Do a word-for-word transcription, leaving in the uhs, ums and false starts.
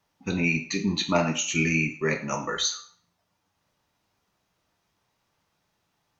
then he didn't manage to leave great numbers.